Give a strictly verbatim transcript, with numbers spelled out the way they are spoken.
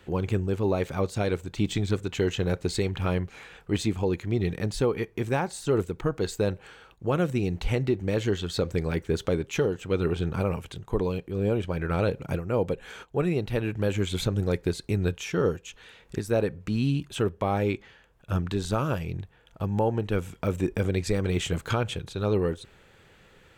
one can live a life outside of the teachings of the church and at the same time receive Holy Communion. And so if, if that's sort of the purpose, then one of the intended measures of something like this by the church, whether it was in, I don't know if it's in Cordileone's mind or not, I, I don't know, but one of the intended measures of something like this in the church is that it be sort of by um, design a moment of of, the, of an examination of conscience. In other words,